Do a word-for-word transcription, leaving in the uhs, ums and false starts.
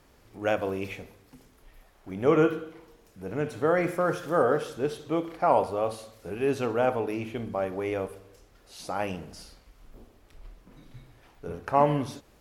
Revelation. We noted that in its very first verse, this book tells us that it is a revelation by way of signs. That it comes